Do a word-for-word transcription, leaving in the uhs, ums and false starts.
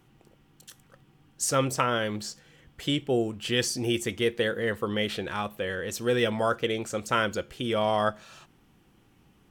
sometimes people just need to get their information out there. It's really a marketing, sometimes a P R.